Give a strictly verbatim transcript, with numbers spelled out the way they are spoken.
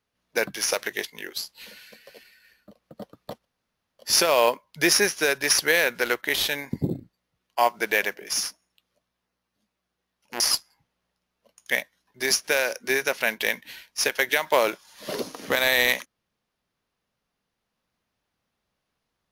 that this application use. So this is the this where the location of the database. Okay, this is the this is the front end. So for example, when I